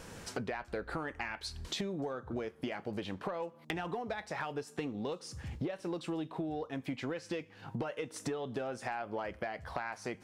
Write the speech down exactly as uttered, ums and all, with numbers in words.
adapt their current apps to work with the Apple Vision Pro. And now going back to how this thing looks, yes, it looks really cool and futuristic, but it still does have like that classic